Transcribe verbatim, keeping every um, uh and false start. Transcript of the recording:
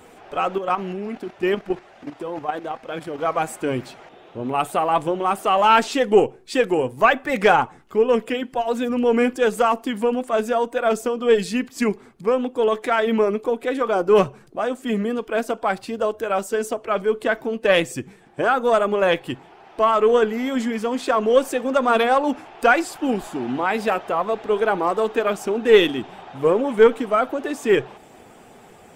para durar muito tempo, então vai dar para jogar bastante. Vamos lá, Salah, vamos lá, Salah, chegou, chegou, vai pegar. Coloquei pause no momento exato e vamos fazer a alteração do egípcio. Vamos colocar aí, mano, qualquer jogador. Vai o Firmino para essa partida, alterações só para ver o que acontece. É agora, moleque. Parou ali, o juizão chamou, segundo amarelo, tá expulso, mas já estava programada a alteração dele. Vamos ver o que vai acontecer.